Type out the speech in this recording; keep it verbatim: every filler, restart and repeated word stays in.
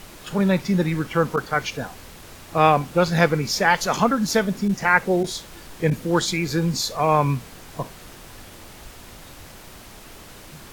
twenty nineteen that he returned for a touchdown. Um, doesn't have any sacks. one hundred seventeen tackles in four seasons. Um,